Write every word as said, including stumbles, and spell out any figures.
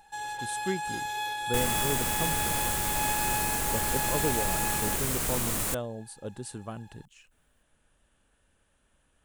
Discreetly, they enjoy the comfort, but if otherwise, they bring upon themselves a disadvantage.